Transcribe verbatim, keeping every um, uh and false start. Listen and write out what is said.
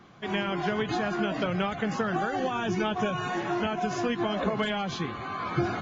Right now, Joey Chestnut, though, not concerned. Very wise not to not to sleep on Kobayashi.